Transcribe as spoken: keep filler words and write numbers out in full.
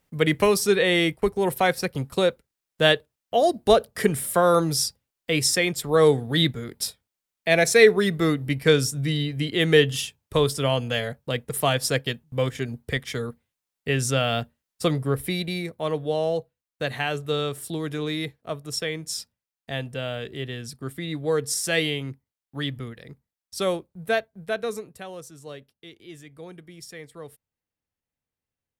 but he posted a quick little five second clip that all but confirms a Saints Row reboot. And I say reboot because the the image posted on there, like the five second motion picture, is uh some graffiti on a wall that has the fleur-de-lis of the Saints, and uh, it is graffiti words saying rebooting. So that that doesn't tell us is like, is it going to be Saints Row